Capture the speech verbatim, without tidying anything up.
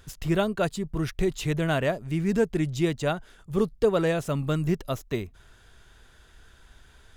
स्थिरांकाची पृष्ठे छेदणाऱ्या विविध त्रिज्येच्या वृत्तवलयासंबंधित असते.